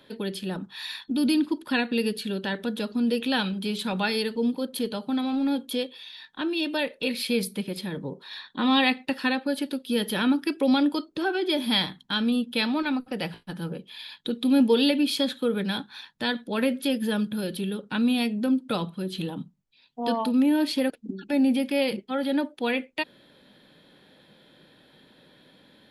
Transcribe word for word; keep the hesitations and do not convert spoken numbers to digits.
করেছিলাম। দুদিন খুব খারাপ লেগেছিল, তারপর যখন দেখলাম যে সবাই এরকম করছে তখন আমার মনে হচ্ছে আমি এবার এর শেষ দেখে ছাড়বো। আমার একটা খারাপ হয়েছে তো কি আছে, আমাকে প্রমাণ করতে হবে যে হ্যাঁ আমি কেমন, আমাকে দেখাতে হবে। তো তুমি বললে বিশ্বাস করবে না, তার পরের যে এক্সামটা হয়েছিল আমি একদম টপ হয়েছিলাম। তো ও, তুমিও সেরকম ভাবে নিজেকে ধরো যেন পরেরটা